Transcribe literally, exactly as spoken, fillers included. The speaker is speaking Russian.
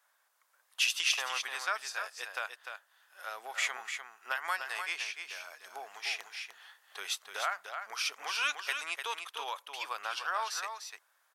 Частичная мобилизация – это, это, в общем, нормальная вещь для любого мужчины. То есть, да, муж, мужик – это не тот, кто пиво нажрался